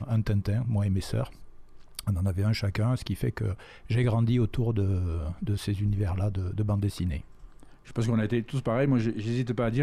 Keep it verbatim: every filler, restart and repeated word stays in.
un Tintin, moi et mes sœurs. On en avait un chacun, ce qui fait que j'ai grandi autour de, de ces univers-là de, de bande dessinée. Je pense qu'on a été tous pareils. Moi, j'hésite pas à dire